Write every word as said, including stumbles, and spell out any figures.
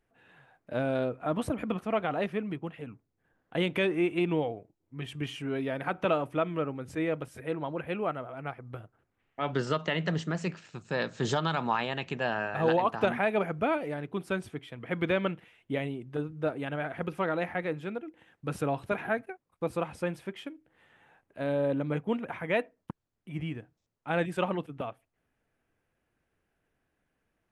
أه بص، انا بحب اتفرج على اي فيلم يكون حلو، ايا كان ايه ايه نوعه. مش مش يعني حتى لو افلام رومانسيه بس حلو معمول حلو، انا انا احبها. اه بالظبط، يعني انت مش ماسك في في, في جنرا معينه كده. لا هو انت اكتر عم. حاجه بحبها يعني يكون ساينس فيكشن، بحب دايما يعني ده, ده يعني بحب اتفرج على اي حاجه ان جنرال. بس لو اختار حاجه اختار صراحه ساينس فيكشن. أه لما يكون حاجات جديده، انا دي صراحه نقطه ضعف.